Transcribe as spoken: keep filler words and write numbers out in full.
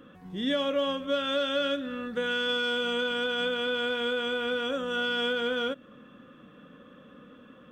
yara bende